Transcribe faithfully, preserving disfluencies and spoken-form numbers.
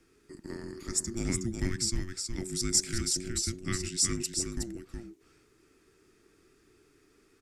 Euh, restez pas avec ça, avec ça. Alors vous inscrire sur mon site R J Sense point com.